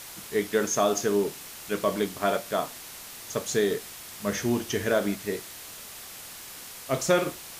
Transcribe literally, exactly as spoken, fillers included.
एक डेढ़ साल से वो रिपब्लिक भारत का सबसे मशहूर चेहरा भी थे। अक्सर